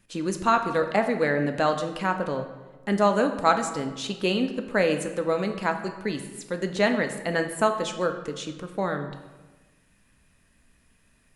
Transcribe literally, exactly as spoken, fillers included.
She was popular everywhere in the Belgian capital, and although Protestant, she gained the praise of the Roman Catholic priests for the generous and unselfish work that she performed.